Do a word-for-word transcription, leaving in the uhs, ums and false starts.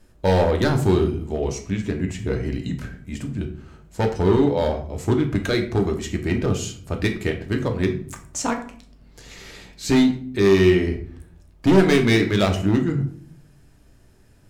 Og jeg har fået vores politiske analytiker Helle Ib i studiet for at prøve at, at få lidt begreb på, hvad vi skal vente os fra den kant. Velkommen Helle. Tak. Se, øh, det her med, med, med Lars Løkke